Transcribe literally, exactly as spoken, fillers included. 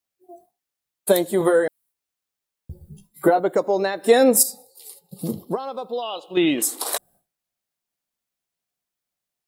Thank you very much. Grab a couple napkins. Round of applause, please.